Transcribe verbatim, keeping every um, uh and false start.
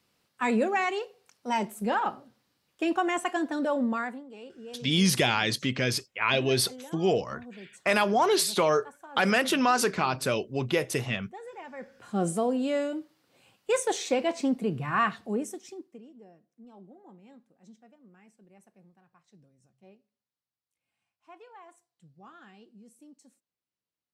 Are you ready? Let's go! Quem começa cantando é o Marvin Gaye. E ele... These guys, because I was floored. And I want to start, I mentioned Mazzucato, we'll get to him. Does it ever puzzle you? Isso chega a te intrigar ou isso te intriga em algum momento? A gente vai ver mais sobre essa pergunta na parte dois, ok? Have you asked why you seem to